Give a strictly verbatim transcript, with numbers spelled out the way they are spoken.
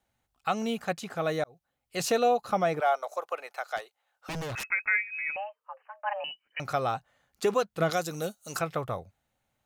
आंनि खाथि-खालायाव एसेल' खामायग्रा नखरफोरनि थाखाय होनो हानाय बे अप्शनफोरनि आंखालआ जोबोद रागा जोंनो ओंखारथावथाव!